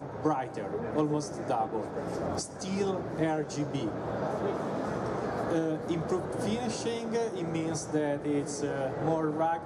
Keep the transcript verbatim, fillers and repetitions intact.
brighter, almost double. Still R G B. Uh, improved finishing, it means that it's uh, more rugged.